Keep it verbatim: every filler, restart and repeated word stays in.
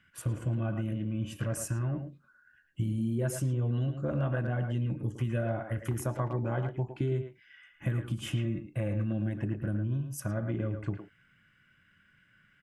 Sou formado em administração e assim, eu nunca, na verdade, nu- eu fiz, a, eu fiz essa faculdade porque era o que tinha é, no momento ali para mim, sabe? É o que eu